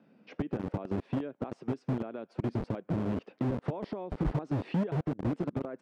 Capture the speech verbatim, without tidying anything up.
später in Phase vier. Das wissen wir leider zu diesem Zeitpunkt nicht. In der Vorschau für Phase vier hatte Blizzard bereits